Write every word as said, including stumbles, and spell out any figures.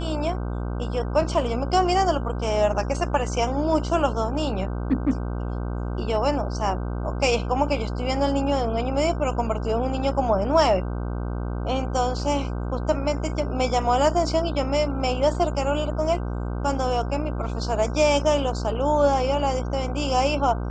niña, y yo, cónchale, yo me quedo mirándolo porque de verdad que se parecían mucho los dos niños. Y yo, bueno, o sea, ok, es como que yo estoy viendo al niño de un año y medio, pero convertido en un niño como de nueve. Entonces, justamente ll- me llamó la atención y yo me, me iba a acercar a hablar con él cuando veo que mi profesora llega y lo saluda y hola, Dios te bendiga, hijo.